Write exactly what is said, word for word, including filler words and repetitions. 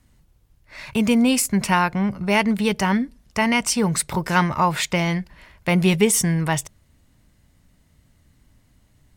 In den nächsten Tagen werden wir dann dein Erziehungsprogramm aufstellen, wenn wir wissen, was